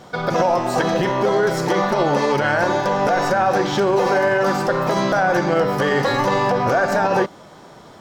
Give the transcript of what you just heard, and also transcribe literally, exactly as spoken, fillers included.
The Hawks to keep the whiskey cold, and that's how they show their respect for Paddy Murphy. That's how they